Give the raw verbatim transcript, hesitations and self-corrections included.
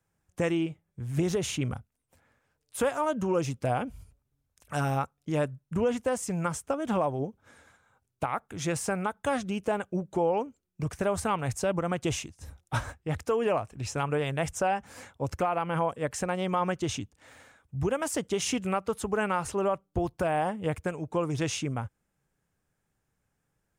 který vyřešíme. Co je ale důležité, je důležité si nastavit hlavu tak, že se na každý ten úkol, do kterého se nám nechce, budeme těšit. Jak to udělat? Když se nám do něj nechce, odkládáme ho, jak se na něj máme těšit? Budeme se těšit na to, co bude následovat poté, jak ten úkol vyřešíme.